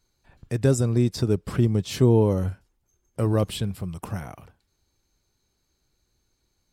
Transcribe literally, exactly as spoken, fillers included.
it doesn't lead to the premature eruption from the crowd.